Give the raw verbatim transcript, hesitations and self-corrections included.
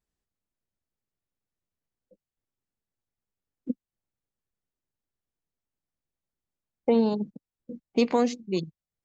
Sim, tipo uns trilhos.